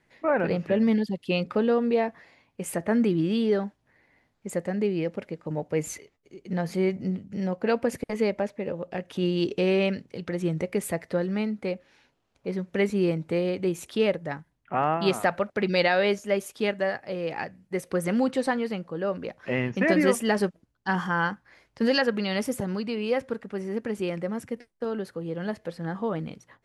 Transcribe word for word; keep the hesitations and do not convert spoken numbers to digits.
Bueno, Por eso ejemplo, al sí. menos aquí en Colombia está tan dividido, está tan dividido porque como pues, eh, no sé, n- no creo pues que sepas, pero aquí eh, el presidente que está actualmente es un presidente de izquierda y Ah, está por primera vez la izquierda eh, a- después de muchos años en Colombia. ¿en Entonces serio? las, op- ajá, entonces las opiniones están muy divididas porque pues ese presidente más que todo lo escogieron las personas jóvenes.